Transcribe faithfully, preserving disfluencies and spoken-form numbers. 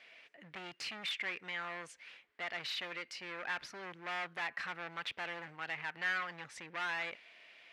the two straight males that I showed it to absolutely loved that cover much better than what I have now, and you'll see why.